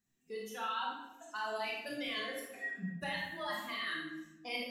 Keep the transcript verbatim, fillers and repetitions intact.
Good job. I like the manners. Bethlehem. And